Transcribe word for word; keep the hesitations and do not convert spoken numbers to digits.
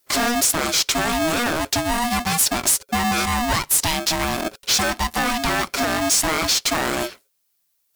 Forward slash join now to grow your business, no matter what stage you're in. Shopify dot com slash join.